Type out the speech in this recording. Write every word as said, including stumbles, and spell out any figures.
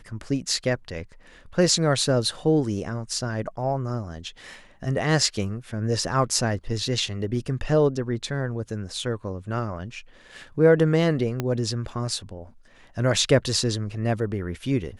complete skeptic, placing ourselves wholly outside all knowledge, and asking from this outside position to be compelled to return within the circle of knowledge, we are demanding what is impossible, and our skepticism can never be refuted.